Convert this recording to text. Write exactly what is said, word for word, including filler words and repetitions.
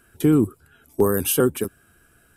too were in search of